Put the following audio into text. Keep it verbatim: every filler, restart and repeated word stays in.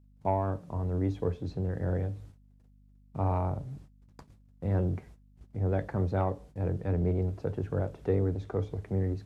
are on the resources in their areas. Uh, and you know, that comes out at a, at a meeting such as we're at today, where this Coastal Communities